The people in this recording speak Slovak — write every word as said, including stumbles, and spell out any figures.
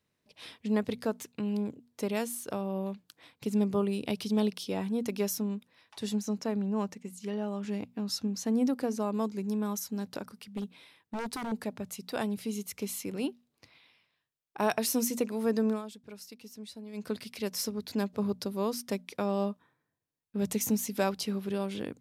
Že napríklad m, teraz, o, keď sme boli, aj keď mali kiahne, tak ja som, to už som to aj minulo tak zdieľala, že ja som sa nedokázala modliť, nemala som na to ako keby vnútornú kapacitu, ani fyzické sily. A až som si tak uvedomila, že proste, keď som išla neviem koľkýkrát v sobotu na pohotovosť, tak, o, tak som si v aute hovorila, že